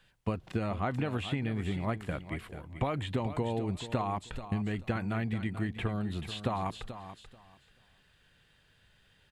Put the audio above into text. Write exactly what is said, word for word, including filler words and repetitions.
But uh, I've never uh, seen I've anything never like that before. Like that Bugs don't Bugs go don't and go stop and, stop and make ninety degree turns and stop. stop.